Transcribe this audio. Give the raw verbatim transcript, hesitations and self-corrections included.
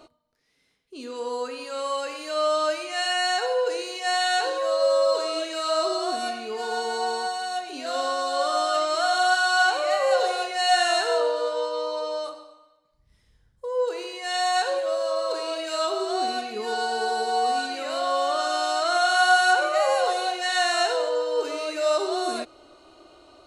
Yo, yo, yo, yeah, yeah, yo, yo, yo, yo, yeah, yeah, oh, yeah, yo, yo, yo, yo, yeah, yo, yo.